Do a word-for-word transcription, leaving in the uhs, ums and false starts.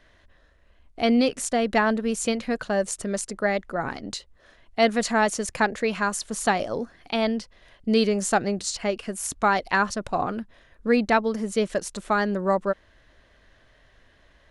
And next day Bounderby sent her clothes to Mister Gradgrind, advertised his country house for sale, and, needing something to take his spite out upon, redoubled his efforts to find the robber.